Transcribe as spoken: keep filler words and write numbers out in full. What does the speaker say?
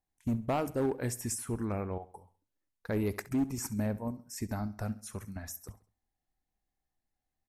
Mi baldaŭ estis sur la loko, kaj ekvidis mevon sidantan sur nesto.